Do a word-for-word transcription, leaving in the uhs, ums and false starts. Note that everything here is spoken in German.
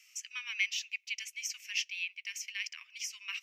es immer mal Menschen gibt, die das nicht so verstehen, die das vielleicht auch nicht so machen